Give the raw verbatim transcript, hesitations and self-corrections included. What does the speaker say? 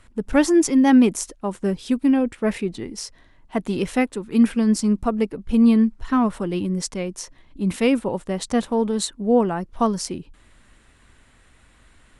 The presence in their midst of the Huguenot refugees had the effect of influencing public opinion powerfully in the States in favor of their stadholder's warlike policy.